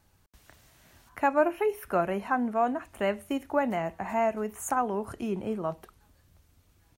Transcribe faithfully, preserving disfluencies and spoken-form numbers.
Cafodd y rheithgor eu hanfon adref ddydd Gwener oherwydd salwch un aelod.